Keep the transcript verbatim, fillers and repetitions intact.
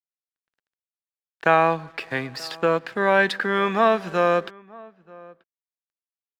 Thou camest the bridegroom of the